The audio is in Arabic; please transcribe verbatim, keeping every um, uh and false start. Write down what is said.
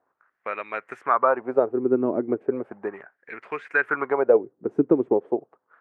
فلما تسمع بقى ريفيوز عن الفيلم ده ان هو اجمد فيلم في الدنيا، بتخش تلاقي الفيلم جامد قوي بس انت مش مبسوط.